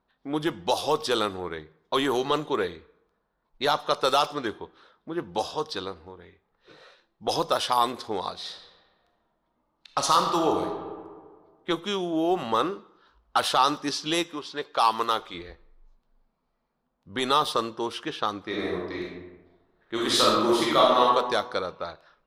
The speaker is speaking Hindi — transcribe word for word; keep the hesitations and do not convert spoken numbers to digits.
मुझे बहुत जलन हो रही, और ये हो मन को रहे, ये आपका तदात्म देखो, मुझे बहुत जलन हो रही, बहुत अशांत हूं आज। अशांत तो वो है क्योंकि वो मन अशांत इसलिए कि उसने कामना की है। बिना संतोष के शांति नहीं होती, क्योंकि संतोष ही कामनाओं का त्याग कराता है।